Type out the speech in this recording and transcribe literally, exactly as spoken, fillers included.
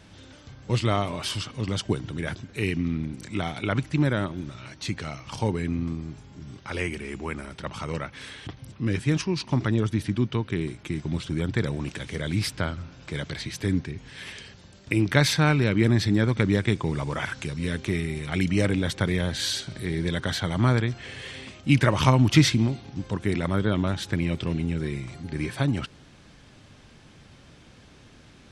Os, la, os, os las cuento, mirad. Eh, la, la víctima era una chica joven, alegre, buena, trabajadora. Me decían sus compañeros de instituto que, que como estudiante era única, que era lista, que era persistente. En casa le habían enseñado que había que colaborar, que había que aliviar en las tareas eh, de la casa a la madre, y trabajaba muchísimo porque la madre además tenía otro niño de, de diez años.